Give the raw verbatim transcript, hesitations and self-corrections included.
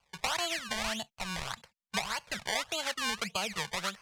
I thought I was born a man, but I can also help you make a budget that works